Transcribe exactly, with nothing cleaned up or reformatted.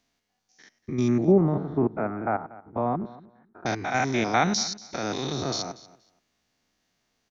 Ningú no s'ofendrà, doncs, en anar-li abans a les dues de l'alba.